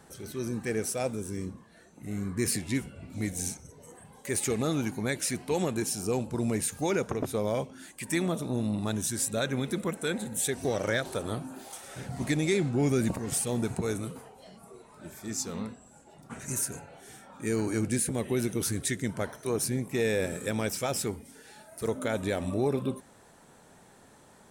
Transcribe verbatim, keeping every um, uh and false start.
As pessoas interessadas em, em decidir, me questionando de como é que se toma a decisão por uma escolha profissional, que tem uma, uma necessidade muito importante de ser correta, né? Porque ninguém muda de profissão depois, né? Difícil, né? Difícil. Eu, eu disse uma coisa que eu senti que impactou, assim, que é, é mais fácil trocar de amor do que